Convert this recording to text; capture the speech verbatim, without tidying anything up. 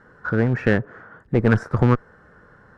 אחרים שלהיכנס לתחום